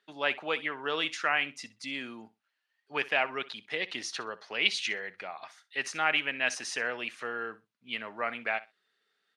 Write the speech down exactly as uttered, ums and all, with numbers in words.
like what you're really trying to do with that rookie pick is to replace Jared Goff. It's not even necessarily for, you know, running back